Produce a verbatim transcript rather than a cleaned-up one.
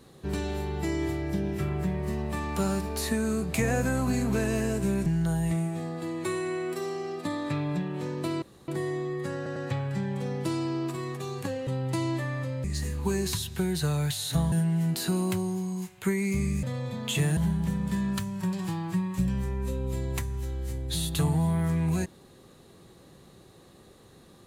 But together we weather the night. It whispers our song, gentle breeze, gentle storm.